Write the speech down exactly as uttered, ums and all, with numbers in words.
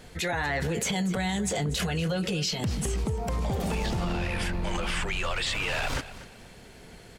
Drive with ten brands and twenty locations. Always live on the free Odyssey app.